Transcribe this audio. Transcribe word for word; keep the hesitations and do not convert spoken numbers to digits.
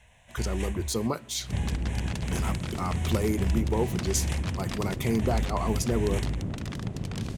because I loved it so much. And I, I played and beat both, and just like when I came back, I, I was never a